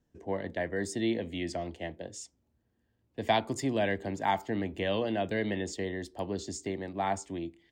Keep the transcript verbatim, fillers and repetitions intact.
support a diversity of views on campus. The faculty letter comes after McGill and other administrators published a statement last week